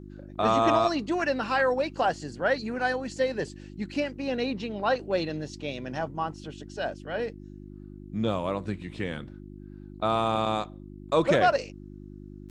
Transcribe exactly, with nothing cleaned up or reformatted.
Because you can uh, only do it in the higher weight classes, right? You and I always say this. You can't be an aging lightweight in this game and have monster success, right? No, I don't think you can. Uh, okay. What about it?